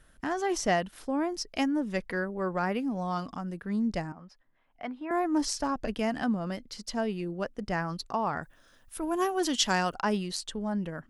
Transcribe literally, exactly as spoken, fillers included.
As I said, Florence and the vicar were riding along on the green downs, and here I must stop again a moment to tell you what the downs are, for when I was a child I used to wonder.